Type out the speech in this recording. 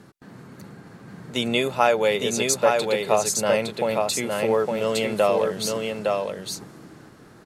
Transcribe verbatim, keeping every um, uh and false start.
The new highway the is new expected highway to cost nine point two four million dollars.